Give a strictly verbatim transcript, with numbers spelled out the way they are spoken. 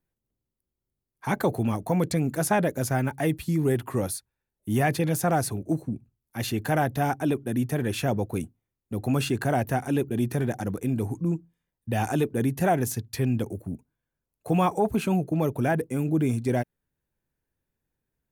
Haka kuma, Kwamitin Ƙasa da Ƙasa na I P Red Cross ya ci nasara sau uku a shekara ta alif ɗari tara da sha bakwai da kuma shekara ta alif ɗari tara da arba'in da hudu da alif ɗari tara da sittin da uku, kuma ofishin Hukumar Kula da 'Yan Gudun Hijira